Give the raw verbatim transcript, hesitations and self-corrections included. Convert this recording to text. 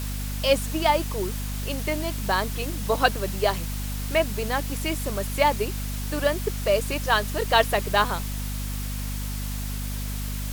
S B I ਕੋਲ internet banking ਬਹੁਤ ਵਧੀਆ ਹੈ। ਮੈਂ ਬਿਨਾਂ ਕਿਸੇ ਸਮੱਸਿਆ ਦੇ ਤੁਰੰਤ ਪੈਸੇ ਟ੍ਰਾਂਸਫਰ ਕਰ ਸਕਦਾ ਹਾਂ।